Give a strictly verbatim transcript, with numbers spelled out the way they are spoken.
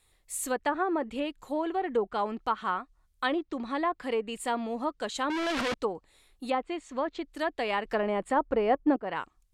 स्वतःमध्ये खोलवर डोकावून पहा आणि तुम्हाला खरेदीचा मोह कशामुळे होतो याचे स्वचित्र तयार करण्याचा प्रयत्न करा.